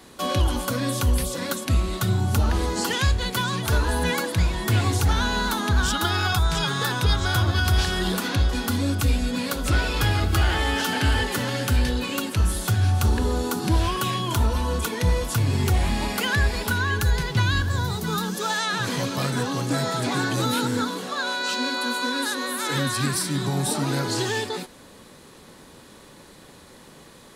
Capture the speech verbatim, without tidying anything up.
Si bon, si merveilleux.